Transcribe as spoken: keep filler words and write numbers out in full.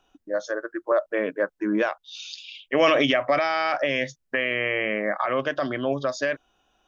y hacer este tipo de, de actividad. Y bueno, y ya para este, algo que también me gusta hacer